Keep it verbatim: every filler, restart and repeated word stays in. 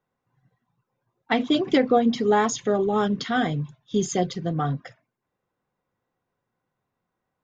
"I think they're going to last for a long time," he said to the monk.